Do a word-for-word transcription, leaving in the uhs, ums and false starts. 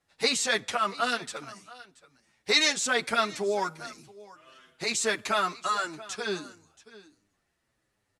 He said, come unto me. He didn't say come toward me. He said, come unto